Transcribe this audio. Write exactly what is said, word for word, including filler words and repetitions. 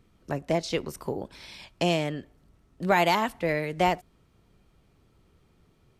Like, that shit was cool. And right after that,